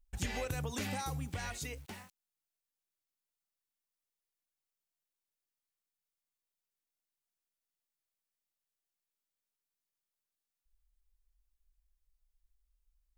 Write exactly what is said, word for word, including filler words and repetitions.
You wouldn't believe how we wow shit.